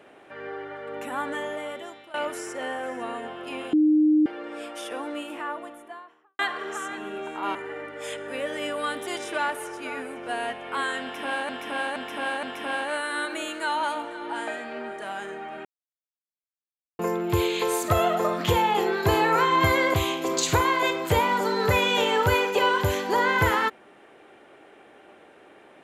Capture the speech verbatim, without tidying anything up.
Come a little closer, won't you? Show me how it's the fantasy. I really want to trust you, but I'm com com com coming all undone.